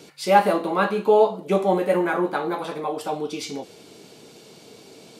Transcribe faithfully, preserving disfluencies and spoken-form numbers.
Se hace automático, yo puedo meter una ruta, una cosa que me ha gustado muchísimo.